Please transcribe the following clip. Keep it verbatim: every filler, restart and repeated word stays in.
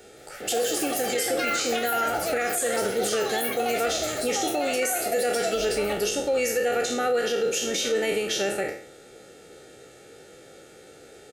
Przede wszystkim chcę się skupić na pracy nad budżetem, ponieważ nie sztuką jest wydawać duże pieniądze, sztuką jest wydawać małe, żeby przynosiły największy efekt.